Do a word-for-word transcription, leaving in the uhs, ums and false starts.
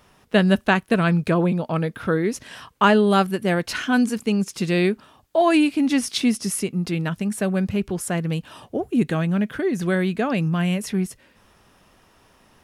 than the fact that I'm going on a cruise. I love that there are tons of things to do, or you can just choose to sit and do nothing. So when people say to me, oh, you're going on a cruise, where are you going? My answer is